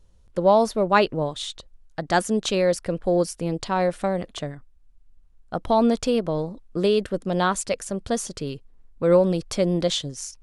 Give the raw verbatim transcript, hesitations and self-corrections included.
The walls were whitewashed. A dozen chairs composed the entire furniture. Upon the table, laid with monastic simplicity, were only tin dishes.